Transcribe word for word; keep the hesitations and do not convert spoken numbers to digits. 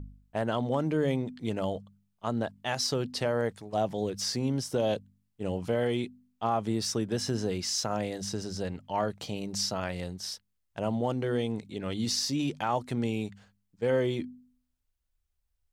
And I'm wondering, you know, on the esoteric level, it seems that, you know, very obviously this is a science, this is an arcane science. And I'm wondering, you know, you see alchemy very